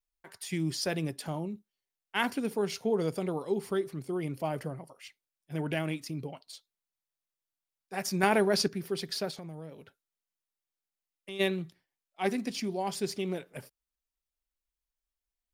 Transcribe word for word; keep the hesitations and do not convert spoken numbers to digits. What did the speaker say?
to setting a tone. After the first quarter, the Thunder were zero for eight from three and five turnovers, and they were down eighteen points. That's not a recipe for success on the road. And I think that you lost this game at